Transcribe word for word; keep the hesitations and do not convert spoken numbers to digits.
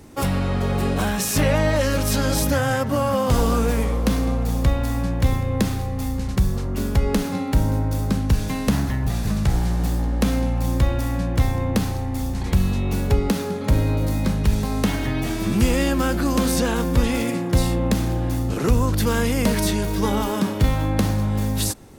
А сердце с тобой. Не могу забыть рук твоих тепло.